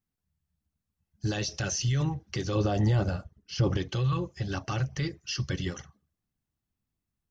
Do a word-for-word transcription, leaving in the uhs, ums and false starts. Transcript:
La estación quedó dañada, sobre todo en la parte superior.